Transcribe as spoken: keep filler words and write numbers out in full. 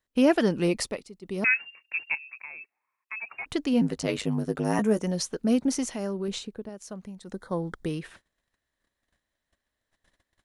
He evidently expected to be accepted the invitation with a glad readiness that made Missus Hale wish she could add something to the cold beef.